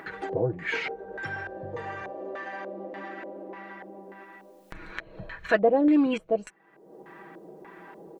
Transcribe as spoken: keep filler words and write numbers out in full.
Polish. Federalny minister